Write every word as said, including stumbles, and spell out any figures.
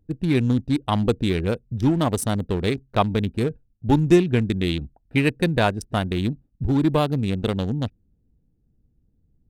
ആയിരത്തി എണ്ണൂറ്റി അമ്പത്തിയേഴ് ജൂൺ അവസാനത്തോടെ കമ്പനിക്ക് ബുന്ദേൽഖണ്ഡിന്റെയും കിഴക്കൻ രാജസ്ഥാന്റെയും ഭൂരിഭാഗം നിയന്ത്രണവും നഷ്ടമായി.